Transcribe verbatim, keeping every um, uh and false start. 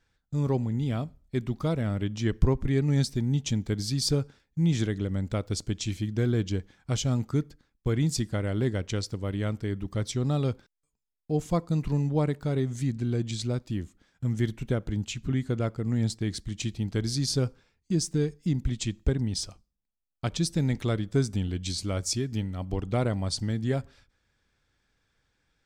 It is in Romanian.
În România, educarea în regie proprie nu este nici interzisă, nici reglementată specific de lege, așa încât părinții care aleg această variantă educațională o fac într-un oarecare vid legislativ, în virtutea principiului că dacă nu este explicit interzisă, este implicit permisă. Aceste neclarități din legislație, din abordarea mass media,